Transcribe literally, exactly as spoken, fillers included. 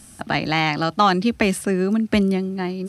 ใบแรกแล้วตอนที่ไปซื้อมันเป็นยังไง